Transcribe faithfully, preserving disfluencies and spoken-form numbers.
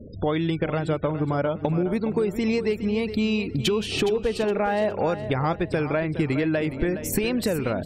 Spoil नहीं करना चाहता हूँ तुम्हारा। और मूवी तुमको इसीलिए देखनी है कि जो शो पे चल रहा है और यहाँ पे चल रहा है, इनकी रियल लाइफ पे सेम चल रहा है।